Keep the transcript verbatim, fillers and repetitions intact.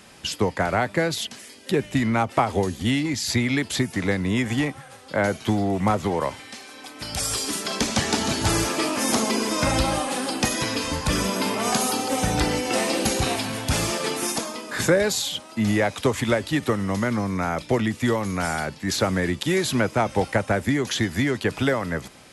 στο Καράκας και την απαγωγή, σύλληψη, τη λένε οι ίδιοι, ε, του Μαδούρο. Χθες η ακτοφυλακή των Ηνωμένων Πολιτειών της Αμερικής, μετά από καταδίωξη δύο και πλέον